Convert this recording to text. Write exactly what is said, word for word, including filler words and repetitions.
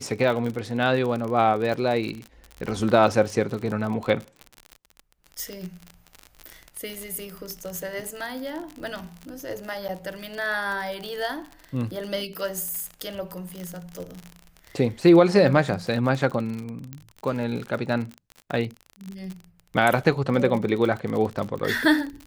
se queda como impresionado y bueno, va a verla y resultaba ser cierto que era una mujer. Sí, sí, sí, sí, justo se desmaya, bueno, no se desmaya, termina herida mm. y el médico es quien lo confiesa todo. Sí, sí, igual se desmaya, se desmaya con, con el capitán ahí. Mm. Me agarraste justamente con películas que me gustan, por lo visto.